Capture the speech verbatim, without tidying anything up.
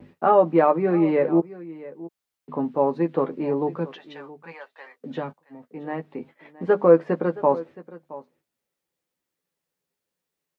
a objavio je u kompozitor i Lukačićev prijatelj Giacomo Finetti, za kojeg se pretpostavlja